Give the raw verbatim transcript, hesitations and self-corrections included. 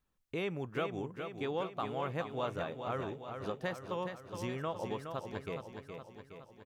এই মুদ্ৰাবোৰ কেৱল তামৰহে পোৱা যায় আৰু যথেষ্ট জীৰ্ণ অৱস্থাত থাকে।